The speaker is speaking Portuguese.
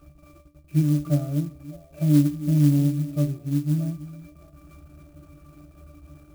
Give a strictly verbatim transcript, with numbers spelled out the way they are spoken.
que no caso é um novo paradigma